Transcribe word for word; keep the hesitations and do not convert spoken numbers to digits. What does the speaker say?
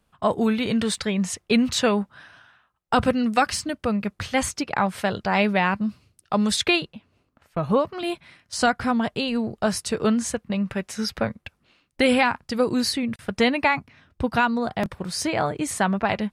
og olieindustriens indtog, og på den voksende bunke plastikaffald, der er i verden. Og måske, forhåbentlig, så kommer E U også til undsætning på et tidspunkt. Det her, det var Udsyn for denne gang. Programmet er produceret i samarbejde